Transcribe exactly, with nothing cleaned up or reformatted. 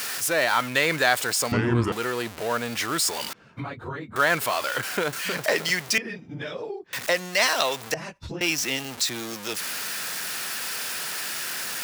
Say, I'm named after someone who was literally born in Jerusalem. My great-grandfather. And you didn't know? And now that plays into the...